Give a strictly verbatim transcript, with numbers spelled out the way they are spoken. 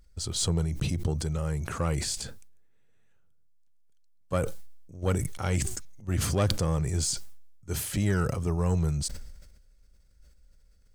because of so many people denying Christ. But what I th- reflect on is the fear of the Romans